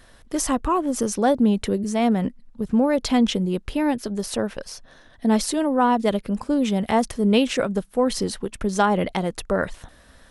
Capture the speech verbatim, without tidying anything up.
This hypothesis led me to examine with more attention the appearance of the surface, and I soon arrived at a conclusion as to the nature of the forces which presided at its birth.